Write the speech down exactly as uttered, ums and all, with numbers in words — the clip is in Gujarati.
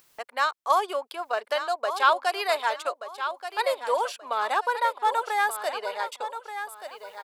અયોગ્ય વર્તનનો બચાવ કરી રહ્યા છો અને દોષ મારા પર નાખવાનો પ્રયાસ કરી રહ્યા છો.